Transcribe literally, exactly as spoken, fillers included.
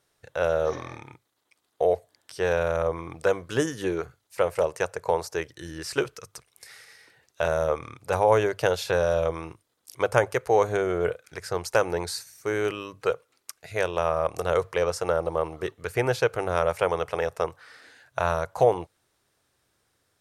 Um, och um, den blir ju framförallt jättekonstig i slutet. Um, det har ju kanske, med tanke på hur liksom stämningsfylld hela den här upplevelsen är när man be- befinner sig på den här främmande planeten, uh, kontra